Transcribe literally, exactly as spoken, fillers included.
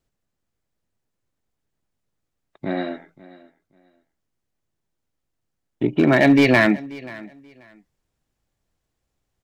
À, thì khi mà em đi làm